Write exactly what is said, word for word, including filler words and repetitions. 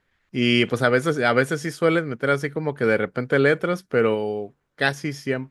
Y pues a veces, a veces sí suelen meter así como que de repente letras, pero casi siempre